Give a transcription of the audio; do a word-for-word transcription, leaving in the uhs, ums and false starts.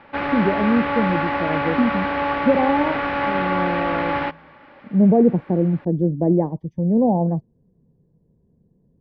Quindi è un insieme di cose. Mh-mh. Però, ehm, non voglio passare il messaggio sbagliato, cioè ognuno ha una